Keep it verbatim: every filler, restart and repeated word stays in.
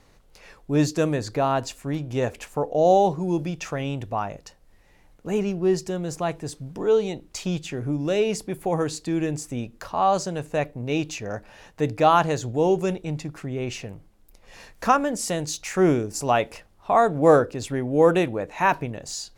Wisdom is God's free gift for all who will be trained by it. Lady Wisdom is like this brilliant teacher who lays before her students the cause and effect nature that God has woven into creation. Common sense truths like hard work is rewarded with happiness,